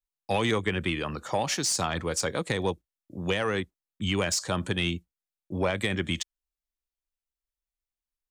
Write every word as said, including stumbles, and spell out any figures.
or you're going to be on the cautious side where it's like, okay, well, we're a U S company. We're going to be